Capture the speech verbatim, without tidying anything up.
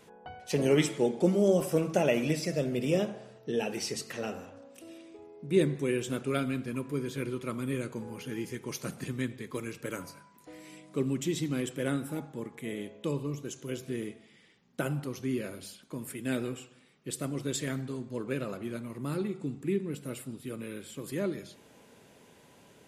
Señor obispo, ¿cómo afronta la Iglesia de Almería la desescalada? Bien, pues naturalmente no puede ser de otra manera, como se dice constantemente, con esperanza. Con muchísima esperanza, porque todos, después de tantos días confinados, estamos deseando volver a la vida normal y cumplir nuestras funciones sociales.